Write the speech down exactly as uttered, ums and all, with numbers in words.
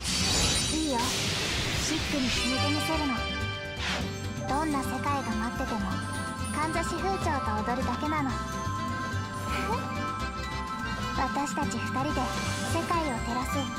いいよ、シックに決めてみせるの。どんな世界が待っててもかんざし風潮と踊るだけなの。私たち二人で世界を照らす